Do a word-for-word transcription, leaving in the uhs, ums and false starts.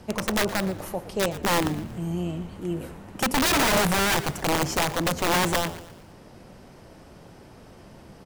Ni kwa sababu alikuwa amekufokea. Naam. Eh, hivyo. Kitu gani unaweza katika maisha yako ambacho unaweza